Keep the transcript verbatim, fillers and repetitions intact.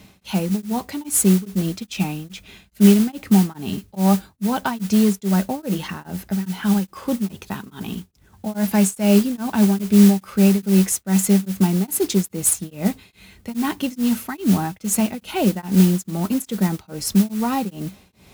Okay, well, what can I see would need to change for me to make more money? Or what ideas do I already have around how I could make that money? Or if I say, you know, I want to be more creatively expressive with my messages this year, then that gives me a framework to say, okay, that means more Instagram posts, more writing,